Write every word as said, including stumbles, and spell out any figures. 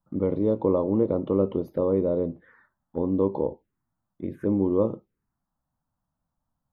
Berriako lagunek antolatu eztabaidaren ondoko izenburua